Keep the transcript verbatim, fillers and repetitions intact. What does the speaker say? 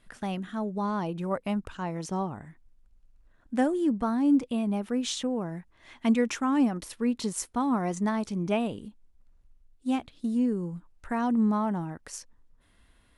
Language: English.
claim how wide your empires are. Though you bind in every shore, and your triumphs reach as far as night and day, yet you, proud monarchs,